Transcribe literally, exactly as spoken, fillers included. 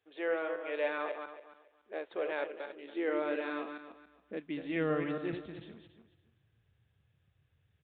zero it out. That's what happens when you zero it out. That'd be zero resistance.